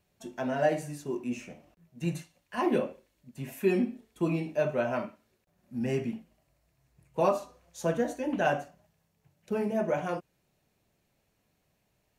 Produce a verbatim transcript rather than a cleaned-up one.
to analyze this whole issue. Did Ayo defame Toyin Abraham? Maybe. Because suggesting that Toyin Abraham